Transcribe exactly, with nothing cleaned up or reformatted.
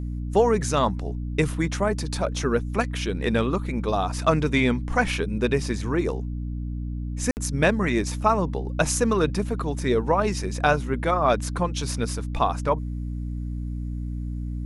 For example, if we try to touch a reflection in a looking glass under the impression that it is real. Since memory is fallible, a similar difficulty arises as regards consciousness of past objects.